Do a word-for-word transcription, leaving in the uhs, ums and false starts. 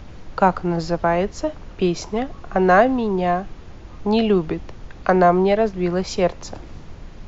Как называется песня «Она меня не любит, она мне разбила сердце»?